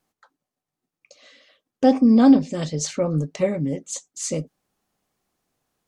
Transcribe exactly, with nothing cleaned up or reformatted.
"But none of that is from the pyramids," said